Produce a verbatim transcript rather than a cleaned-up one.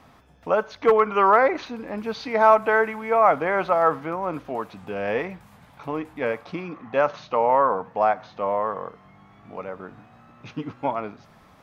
let's go into the race and, and just see how dirty we are. There's our villain for today. Uh, King Death Star or Black Star or whatever you want to